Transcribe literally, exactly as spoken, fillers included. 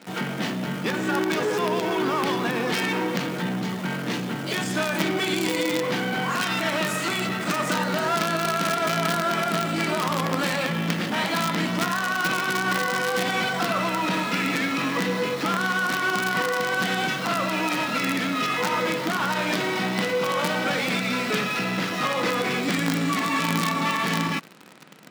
Yes, I feel so lonely. It's hurting me. I can't sleep 'cause I love you only. And I'll be crying over you, crying over you. I'll be crying, oh baby, over you.